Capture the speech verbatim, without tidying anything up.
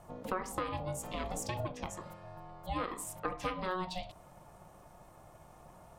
farsightedness and astigmatism. Yes, our technology